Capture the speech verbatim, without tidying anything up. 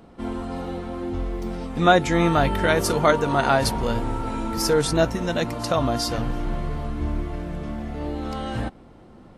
In my dream, I cried so hard that my eyes bled, because there was nothing that I could tell myself.